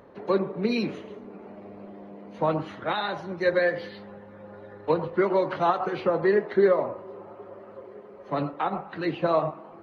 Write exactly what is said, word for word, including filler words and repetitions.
und mich von Phrasengewäsch und bürokratischer Willkür, von amtlicher